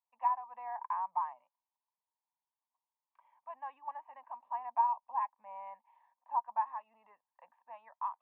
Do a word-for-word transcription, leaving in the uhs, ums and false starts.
he got over there, I'm buying it. But no, you want to sit and complain about black men, talk about how you need to expand your